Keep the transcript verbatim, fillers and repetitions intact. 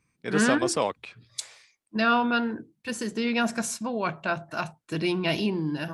Är det mm. samma sak? Ja, men precis. Det är ju ganska svårt att, att ringa in